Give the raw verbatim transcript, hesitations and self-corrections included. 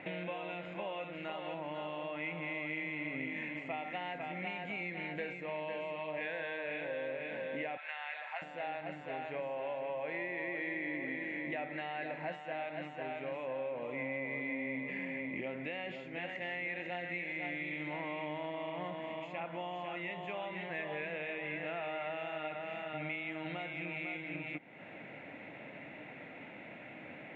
دنبال خود نمایی فقط میگیم به ظاهر یا ابن الحسن کجایی یا ابن الحسن کجایی یا دشم خیر قدیما شبای جمعه هیئت می اومدیم